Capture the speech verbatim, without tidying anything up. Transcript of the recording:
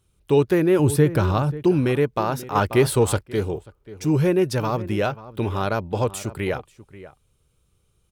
तोते ने उसे कहा, तुम मेरे पास आके सो सकते हो। चूहे ने जवाब दिया, तुम्हारा बहुत शुक्रिया।